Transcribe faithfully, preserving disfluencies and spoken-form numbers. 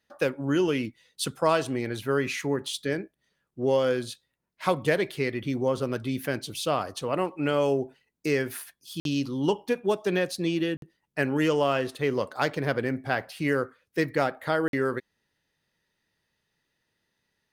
that really surprised me in his very short stint was how dedicated he was on the defensive side. So I don't know if he looked at what the Nets needed and realized, hey, look, I can have an impact here. They've got Kyrie Irving.